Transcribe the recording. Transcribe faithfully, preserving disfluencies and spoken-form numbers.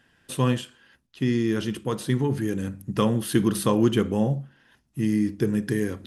ações que a gente pode se envolver, né? Então, o seguro-saúde é bom e também ter